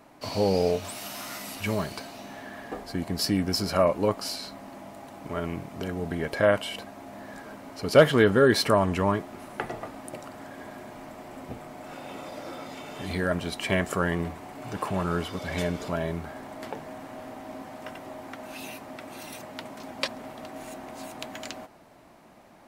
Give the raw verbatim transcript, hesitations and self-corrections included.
a whole joint. So you can see this is how it looks when they will be attached. So it's actually a very strong joint. And here I'm just chamfering the corners with a hand plane.